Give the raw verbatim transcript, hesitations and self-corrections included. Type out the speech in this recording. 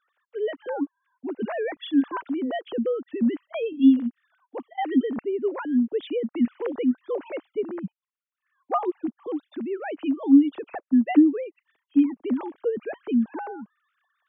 was the direction hardly legible to Miss A E, was evidently the one which he had been holding so hastily. While supposed to be writing only to Captain Benwick, he had been also addressing her.